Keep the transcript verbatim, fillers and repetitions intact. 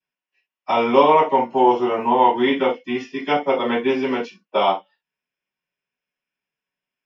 Allora compose una nuova guida artistica per la medesima città.